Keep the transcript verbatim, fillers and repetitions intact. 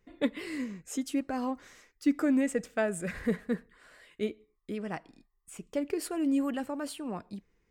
Si tu es parent, tu connais cette phase. et, et voilà, c'est quel que soit le niveau de l'information, hein, il